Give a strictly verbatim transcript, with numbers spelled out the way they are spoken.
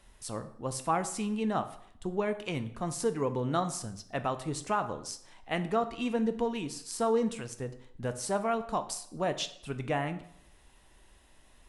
Sir was far-seeing enough to work in considerable nonsense about his travels and got even the police so interested that several cops wedged through the gang